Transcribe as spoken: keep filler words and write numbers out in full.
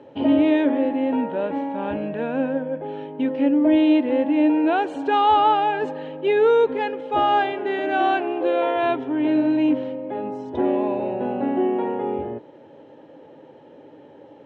hear it in the thunder, you can read it in the stars, you can find it under every leaf and stone.